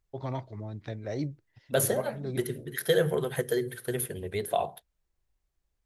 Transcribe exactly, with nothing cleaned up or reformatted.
وكان اقوى، ما هو انت اللعيب بس بتبقى هي حلو بت- جدا. بتختلف برضه، الحته دي بتختلف في اللي بيدفع اكتر.